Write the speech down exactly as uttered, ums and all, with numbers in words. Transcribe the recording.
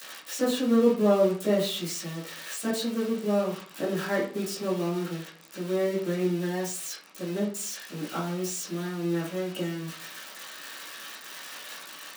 Such a little blow, this, she said. Such a little blow, and the heart beats no longer. The weary brain rests, the lips and eyes smile never again.